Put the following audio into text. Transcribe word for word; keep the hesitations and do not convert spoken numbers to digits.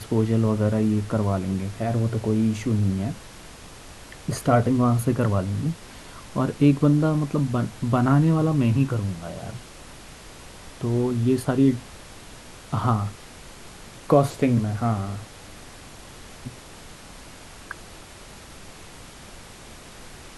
Disposal वगैरह ये करवा लेंगे, खैर वो तो कोई इशू नहीं है, स्टार्टिंग वहाँ से करवा लेंगे। और एक बंदा मतलब बन, बनाने वाला मैं ही करूँगा यार, तो ये सारी, हाँ कॉस्टिंग में, हाँ